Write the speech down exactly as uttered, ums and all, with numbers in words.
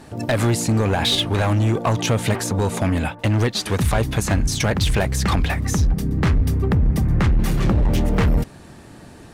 Every single lash with our new ultra flexible formula, enriched with five percent Stretch Flex Complex.